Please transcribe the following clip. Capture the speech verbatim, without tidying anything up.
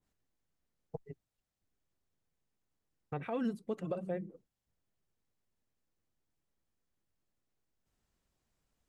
هنحاول نظبطها بقى، فاهم.